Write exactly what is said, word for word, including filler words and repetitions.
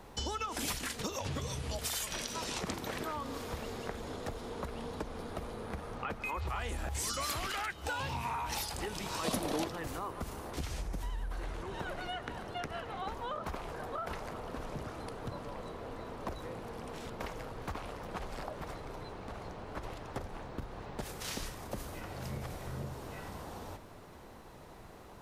Oh no! I thought I had. Hold on, hold on! They'll be fighting those I love.